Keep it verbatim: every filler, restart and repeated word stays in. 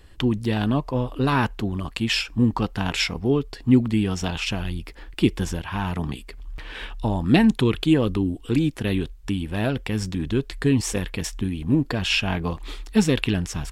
tudjának a Látónak is munkatársa volt nyugdíjazásáig, kétezer-háromig. A Mentor kiadó létrejöttével kezdődött könyvszerkesztői munkássága ezerkilencszázkilencvennyolcban.